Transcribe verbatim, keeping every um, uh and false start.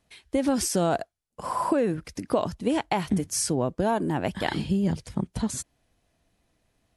Det var så sjukt gott. Vi har ätit så bra den här veckan. Helt fantastiskt.